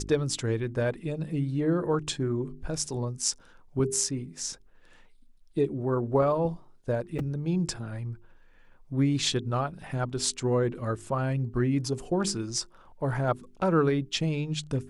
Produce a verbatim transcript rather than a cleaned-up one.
demonstrated that in a year or two pestilence would cease. It were well that in the meantime we should not have destroyed our fine breeds of horses, or have utterly changed the